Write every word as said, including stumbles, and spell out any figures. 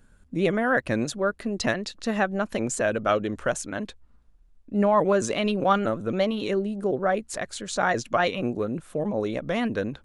The Americans were content to have nothing said about impressment, nor was any one of the many illegal rights exercised by England formally abandoned.